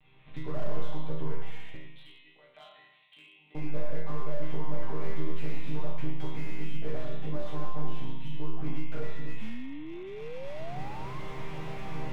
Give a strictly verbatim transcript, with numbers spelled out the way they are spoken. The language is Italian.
Bravo ascoltatore, il recordare forma i colleghi docenti non ha più poteri deliberanti ma sono consultivo e quindi presidi.